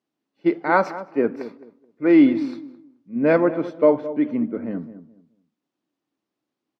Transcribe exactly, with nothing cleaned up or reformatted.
He asked it, please, never to stop speaking to him.